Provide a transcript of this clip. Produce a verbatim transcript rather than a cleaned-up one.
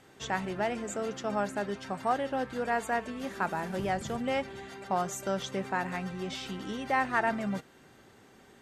شهریور هزار و چهارصد و چهار رادیو رضوی خبرهایی از جمله پاسداشت فرهنگی شیعی در حرم